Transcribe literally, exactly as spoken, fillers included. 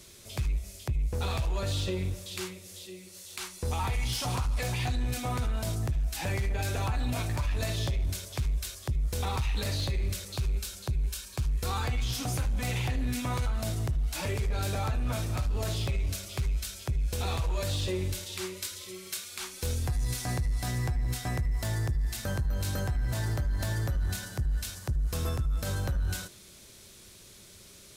أقوى شي عيش حق حلمك، هيدا لعلمك أحلى شي أحلى شي. عيش وسبي حلمك، هيدا لعلمك أقوى شي أقوى شي.